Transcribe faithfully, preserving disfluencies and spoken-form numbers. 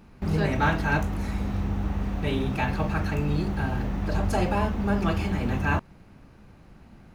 ยังไงบ้างครับในการเข้าพักครั้งนี้ประทับใจบ้างมากน้อยแค่ไหนนะครับ